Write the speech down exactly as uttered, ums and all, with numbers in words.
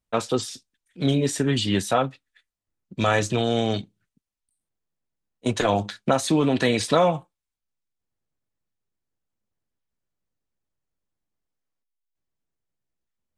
As suas mini cirurgias, sabe? Mas não. Então, na sua não tem isso, não?